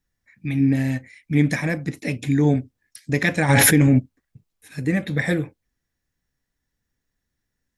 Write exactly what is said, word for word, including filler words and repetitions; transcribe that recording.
من من امتحانات بتتأجل لهم، دكاترة عارفينهم، فالدنيا بتبقى حلوة.